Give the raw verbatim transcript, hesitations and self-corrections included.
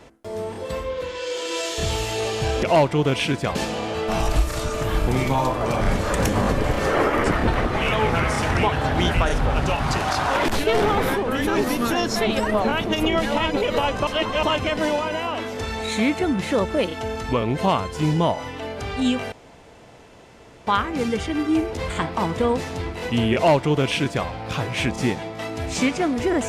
澳洲的视角。时政社会，文化经贸，以华人的声音看澳洲，以澳洲的视角看世界，时政热线。